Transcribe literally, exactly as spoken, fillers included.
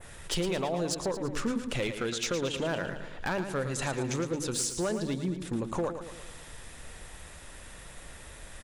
King and all his court reproved Kay for his churlish manner, and for his having driven so splendid a youth from the court.